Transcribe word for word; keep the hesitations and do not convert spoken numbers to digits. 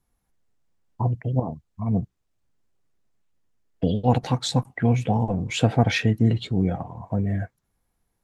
Abi dolar. Hani dolar taksak diyoruz da abi bu sefer şey değil ki bu ya. Hani